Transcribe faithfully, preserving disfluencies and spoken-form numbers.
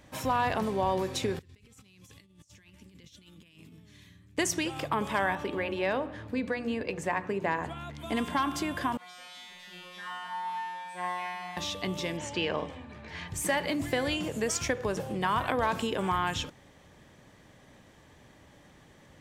Fly on the wall with two of the biggest names in the strength and conditioning game. This week on Power Athlete Radio, we bring you exactly that, an impromptu conversation between Nash and Jim Steele. Set in Philly, this trip was not a Rocky homage